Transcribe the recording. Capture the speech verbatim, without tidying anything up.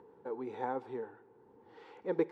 that we have here. And because